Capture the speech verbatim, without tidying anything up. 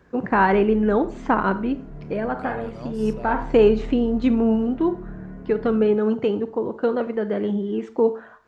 Um cara, ele não sabe, ela tá nesse passeio de fim de mundo, que eu também não entendo, colocando a vida dela em risco.